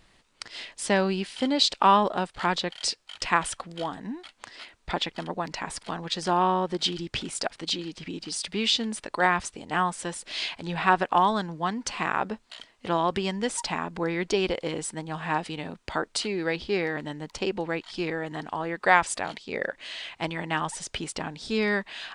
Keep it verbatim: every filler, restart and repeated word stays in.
So you finished all of project task one, project number one, task one, which is all the G D P stuff, the G D P distributions, the graphs, the analysis, and you have it all in one tab. It'll all be in this tab where your data is, and then you'll have, you know, part two right here, and then the table right here, and then all your graphs down here, and your analysis piece down here.